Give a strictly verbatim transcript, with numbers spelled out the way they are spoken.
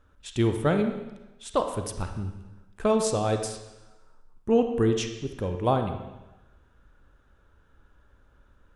Steel frame, Stopford's pattern, curl sides, broad bridge with gold lining.